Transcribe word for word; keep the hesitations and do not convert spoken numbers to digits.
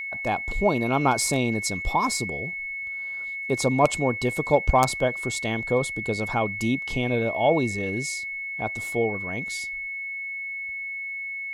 at that point, and I'm not saying it's impossible, it's a much more difficult prospect for Stamkos because of how deep Canada always is at the forward ranks.